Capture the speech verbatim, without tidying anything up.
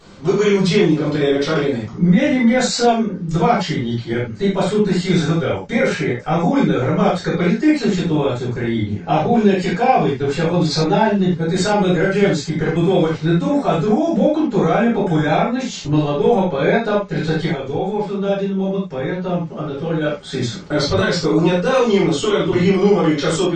Вы были удзельником той вечарыны. Мелі месца два чыннікі, і па сутнасці згадаў. Першы агульна грамадска-палітычную сітуацыю ў краіне, агульна цікавы да ўсяго нацыянальны, гэты самы граджэнскі перабудовачны дух, а другого боку натуральна папулярнасць маладога паэта, тридцатигадового на дадзены момант паэта Анатолія Сысара. Гаспадарства, у нядаўнім сорок другім нумары часопіса